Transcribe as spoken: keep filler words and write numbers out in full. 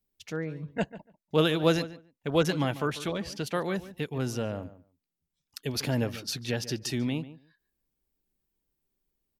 stream. Well, it wasn't it wasn't my first choice to start with. It was uh, it was kind of suggested to me.